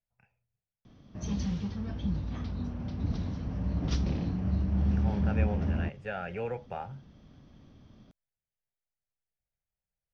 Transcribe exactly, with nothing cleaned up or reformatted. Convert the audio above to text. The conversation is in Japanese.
日本食べ物じゃない。じゃあヨーロッパ。